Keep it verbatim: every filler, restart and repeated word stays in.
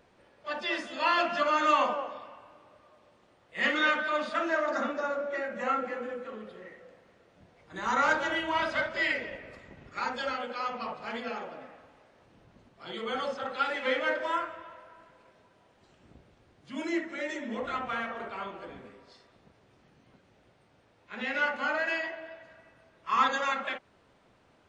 पच्चीस लाख जवानों એમના કૌશલ્ય વર્ધન તરફ ધ્યાન કેન્દ્રિત કરવું છે અને આ રાજ્યની યુવા શક્તિ રાજ્યના વિકાસમાં ભાગીદાર બને. ભાઈઓ બહેનો, સરકારી વહીવટમાં જૂની પેઢી મોટા પાયા પર કામ કરી રહી છે અને એના કારણે આજના